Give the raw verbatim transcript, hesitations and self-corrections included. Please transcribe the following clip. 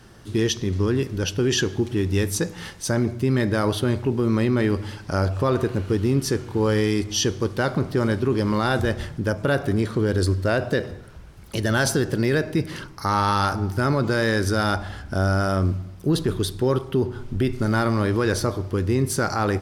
uspješniji i bolji, da što više okupljaju djece, samim time da u svojim klubovima imaju a, kvalitetne pojedince koji će potaknuti one druge mlade da prate njihove rezultate i da nastave trenirati, a znamo da je za a, uspjeh u sportu bitna naravno i volja svakog pojedinca, ali